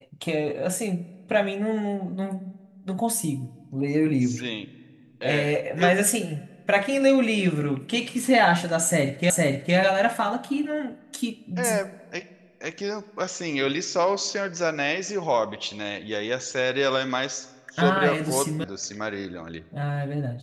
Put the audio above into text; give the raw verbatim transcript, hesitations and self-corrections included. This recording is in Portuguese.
que é, assim, pra mim não, não, não consigo ler o livro. Sim. É, É, eu, mas assim, pra quem lê o livro, o que que você acha da série? Porque a série, porque a galera fala que não, que des- é, é, é que, assim, eu li só O Senhor dos Anéis e O Hobbit, né? E aí a série, ela é mais sobre ah, a, é do o, Cima. do Silmarillion ali. Ah, é verdade.